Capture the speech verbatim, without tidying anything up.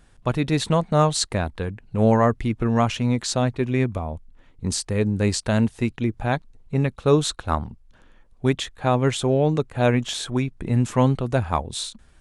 But it is not now scattered, nor are people rushing excitedly about. Instead, they stand thickly packed in a close clump, which covers all the carriage sweep in front of the house.